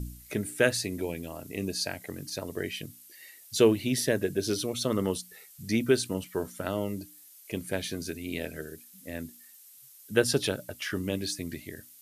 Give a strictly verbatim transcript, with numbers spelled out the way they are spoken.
confessing going on in the sacrament celebration. So he said that this is some of the most deepest, most profound confessions that he had heard. And that's such a, a tremendous thing to hear.